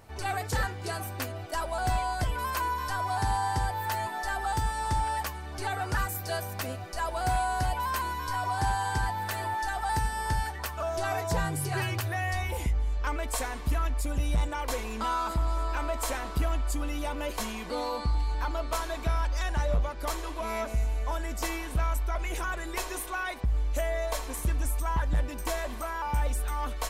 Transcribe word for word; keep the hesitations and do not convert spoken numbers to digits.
You're a champion, speak the word, the word, speak the word. You're a master, speak the word, the word, speak the word. You're a champion. I'm a champion, truly and arena. I'm a champion, truly I'm a hero. I'm a born of God and I overcome the world. Only Jesus taught me how to live this life. Hey, receive the slide, let the dead rise. Uh,